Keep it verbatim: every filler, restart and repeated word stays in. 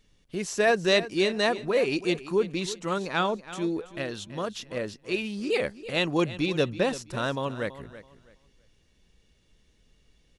He said that in that way it could be strung out to as much as eighty years and would be the best time on record.